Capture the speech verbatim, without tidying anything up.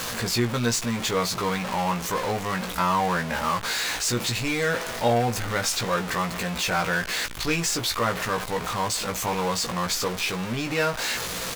because you've been listening to us going on for over an hour now. So to hear all the rest of our drunken chatter, please subscribe to our podcast and follow us on our social media.